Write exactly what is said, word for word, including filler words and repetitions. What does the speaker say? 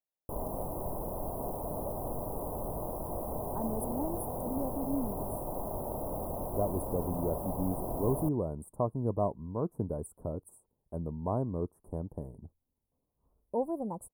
I'm Rosie Lenz, W F E D News. That was W F E D's Rosie Lenz talking about merchandise cuts and the My Merch campaign. Over the next